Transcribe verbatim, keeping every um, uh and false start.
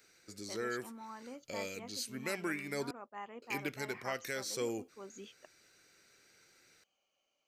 deserve. Uh, just remember, you know, the independent podcast. So